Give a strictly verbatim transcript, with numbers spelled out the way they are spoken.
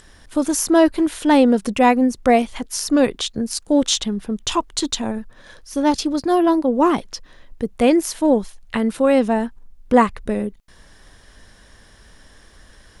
for the smoke and flame of the dragon's breath had smirched and scorched him from top to toe, so that he was no longer white, but thenceforth and forever Blackbird.